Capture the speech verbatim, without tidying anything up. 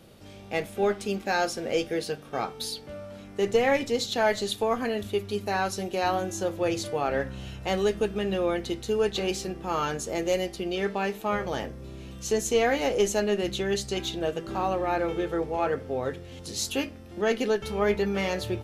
and fourteen thousand acres of crops. The dairy discharges four hundred fifty thousand gallons of wastewater and liquid manure into two adjacent ponds and then into nearby farmland. Since the area is under the jurisdiction of the Colorado River Water Board, strict regulatory demands require